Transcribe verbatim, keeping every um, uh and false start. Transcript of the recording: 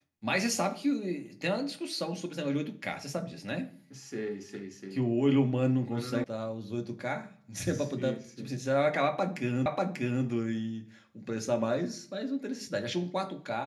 Mas você sabe que tem uma discussão sobre esse negócio de oito K, você sabe disso, né? Sei, sei, sei. Que o olho humano não consegue dar os oito K. Você, sim, poder, tipo, você vai acabar pagando, pagando e um preço a mais, mas não tem necessidade. Acho que um quatro K